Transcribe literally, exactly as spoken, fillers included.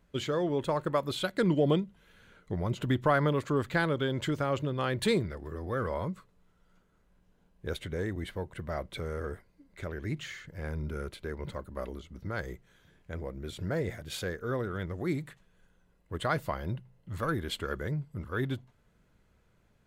The show will talk about the second woman who wants to be Prime Minister of Canada in two thousand nineteen that we're aware of. Yesterday we spoke about uh, Kellie Leitch, and uh, today we'll talk about Elizabeth May and what Miz May had to say earlier in the week, which I find very disturbing and very di-